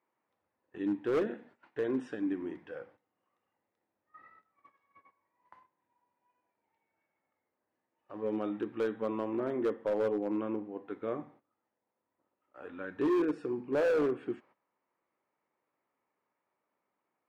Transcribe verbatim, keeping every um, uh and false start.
into ten centimeter. அப்ப multiply பண்ணோம்னா இங்க power one னு போட்டுக்க. இல்லாட்டி சிம்பிளா